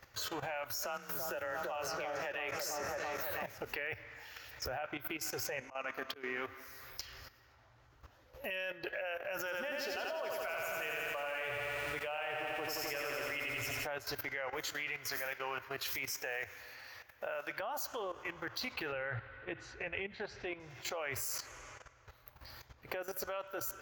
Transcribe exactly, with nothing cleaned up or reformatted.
who have sons that are causing you headaches. Okay? So happy feast of Saint Monica to you. And uh, as I mentioned, I'm always fascinated by the guy who puts together the readings and tries to figure out which readings are going to go with which feast day. Uh, the Gospel in particular, it's an interesting choice because it's about this,